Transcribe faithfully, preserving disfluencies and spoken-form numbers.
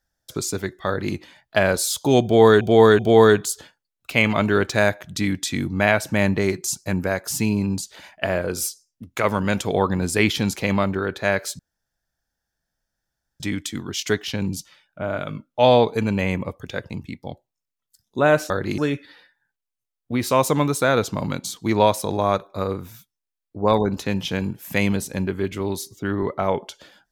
specific party as school board, board boards came under attack due to mask mandates and vaccines, as governmental organizations came under attacks due to restrictions, um, all in the name of protecting people. Lastly, we saw some of the saddest moments. We lost a lot of well-intentioned, famous individuals throughout